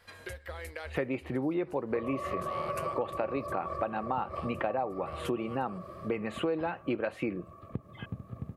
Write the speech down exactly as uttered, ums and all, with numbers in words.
Se distribuye por Belice, Costa Rica, Panamá, Nicaragua, Surinam, Venezuela y Brasil.